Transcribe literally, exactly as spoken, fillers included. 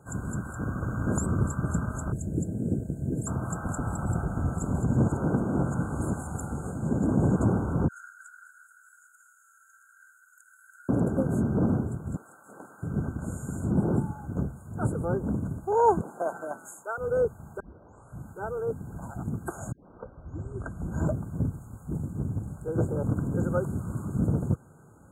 That's a boat. Oh. That'll do. That'll do. There's a boat.